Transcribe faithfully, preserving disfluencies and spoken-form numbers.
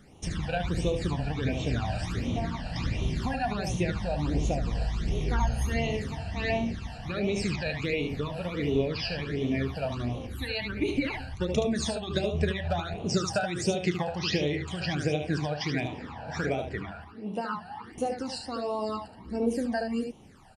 Verrà questo ottimo modo nazionale. Come lavorasti a Como in Savoia? Da li mislim da je gej dobro ili loše ili neutralno? Po tome samo da li treba zaustaviti svaki pokušaj počinjen za ratne zločine Hrvatima? Da, zato što mislim da